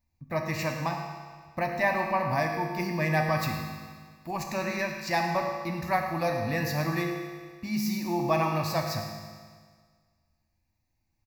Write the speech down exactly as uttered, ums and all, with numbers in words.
प्रतिशतमा प्रत्यारोपण भएको केही महिनापछि पोस्टरियर च्याम्बर इन्ट्राकुलर लेन्सहरूले पीसीओ बनाउन सक्छ।